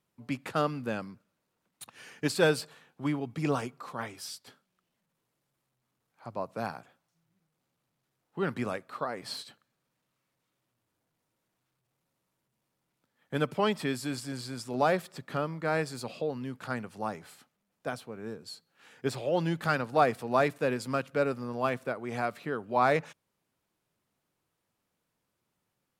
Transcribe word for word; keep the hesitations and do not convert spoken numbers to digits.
become them. It says we will be like Christ. How about that? We're going to be like Christ. And the point is, is, is, is the life to come, guys, is a whole new kind of life. That's what it is. It's a whole new kind of life, a life that is much better than the life that we have here. Why?